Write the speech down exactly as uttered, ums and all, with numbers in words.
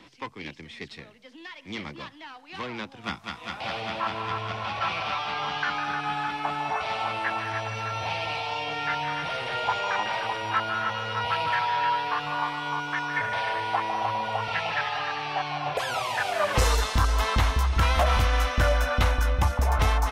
Spokój na tym świecie. Nie ma go. Wojna trwa.